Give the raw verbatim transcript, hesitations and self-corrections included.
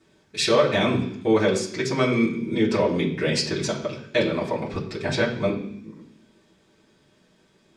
Kör en och helst liksom en neutral midrange till exempel. Eller någon form av putter kanske. Men